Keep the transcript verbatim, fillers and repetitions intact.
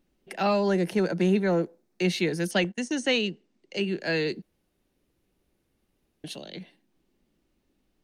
oh, like a kid with behavioral issues. It's like, this is a, a, a, essentially.